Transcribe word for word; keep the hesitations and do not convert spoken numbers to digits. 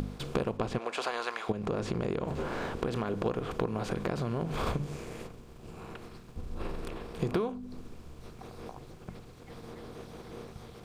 pero pasé muchos años de mi juventud así medio, pues mal por, por no hacer caso, ¿no? ¿Y tú?